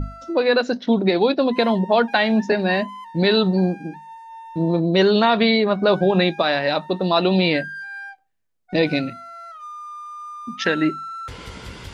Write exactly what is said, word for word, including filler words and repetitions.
वगैरह से छूट गए। वही तो मैं कह रहा हूँ, बहुत टाइम से मैं मिल म- मिलना भी मतलब हो नहीं पाया है, आपको तो मालूम ही है है कि नहीं। चलिए।